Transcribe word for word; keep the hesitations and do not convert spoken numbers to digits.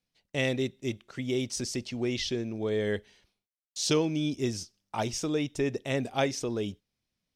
And it, it creates a situation where Sony is isolated and isolate